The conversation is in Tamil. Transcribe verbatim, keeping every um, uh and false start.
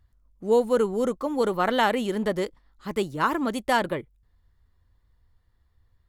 ஒவ்வொரு ஊருக்கும் ஒரு வரலாறு இருந்தது, அதை யார் மதித்தார்கள்?